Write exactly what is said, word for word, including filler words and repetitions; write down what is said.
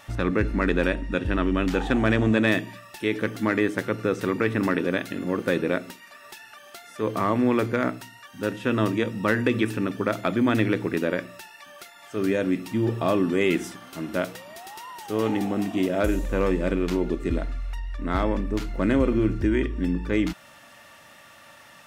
Celebrate ಮಾಡಿದ್ದಾರೆ. ದರ್ಶನ್ ಅಭಿಮಾನಿ ದರ್ಶನ್ ಮನೆ ಮುಂದೆನೇ ಕೇಕ್ ಕಟ್ ಮಾಡಿ ಸಖತ್ ಸೆಲೆಬ್ರೇಷನ್ ಮಾಡಿದ್ದಾರೆ, ನೀವು ನೋಡ್ತಾ ಇದ್ದೀರಾ. ಸೊ ಆ ಮೂಲಕ ದರ್ಶನ್ ಅವ್ರಿಗೆ ಬರ್ಡೇ ಗಿಫ್ಟನ್ನು ಕೂಡ ಅಭಿಮಾನಿಗಳೇ ಕೊಟ್ಟಿದ್ದಾರೆ. So we are with you always ಅಂತ. ಸೊ ನಿಮ್ಮೊಂದಿಗೆ ಯಾರು ಇರ್ತಾರೋ ಯಾರಿರೋ ಗೊತ್ತಿಲ್ಲ, ನಾವಂತೂ ಕೊನೆವರೆಗೂ ಇರ್ತೀವಿ ನಿಮ್ಮ ಕೈ